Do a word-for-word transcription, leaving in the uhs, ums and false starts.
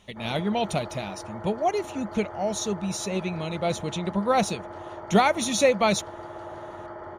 Right now, you're multitasking. But what if you could also be saving money by switching to Progressive? Drivers who save by